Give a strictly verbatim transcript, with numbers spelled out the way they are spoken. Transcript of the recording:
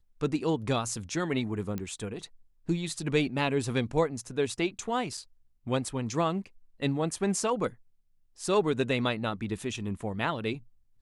But the old Goths of Germany would have understood it, who used to debate matters of importance to their state twice, once when drunk and once when sober. Sober that they might not be deficient in formality,